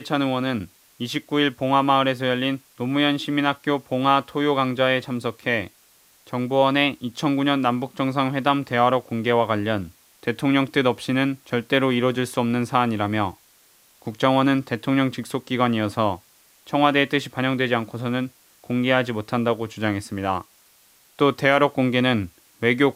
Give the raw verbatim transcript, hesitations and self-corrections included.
찬 의원은 이십구일 봉화마을에서 열린 노무현 시민학교 봉화 토요 강좌에 참석해 정보원의 이천구년 남북정상회담 대화록 공개와 관련 대통령 뜻 없이는 절대로 이뤄질 수 없는 사안이라며 국정원은 대통령 직속기관이어서 청와대의 뜻이 반영되지 않고서는 공개하지 못한다고 주장했습니다. 또 대화록 공개는 외교